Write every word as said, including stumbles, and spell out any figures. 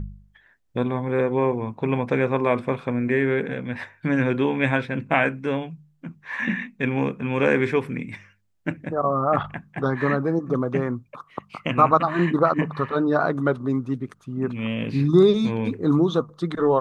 قال له اعمل ايه يا بابا؟ كل ما تاجي اطلع الفرخة من جيبي من من هدومي عشان اعدهم الم- المراقب يشوفني. يا ده جمدان الجمدان. طب انا عندي بقى نقطة تانية اجمد من دي بكتير. ماشي، ليه قول. الموزة بتجري